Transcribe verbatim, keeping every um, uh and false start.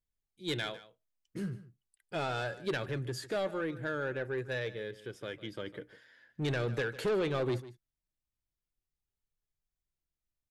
you know, uh, you know, him discovering her and everything. It's just like he's like, you know, they're killing all these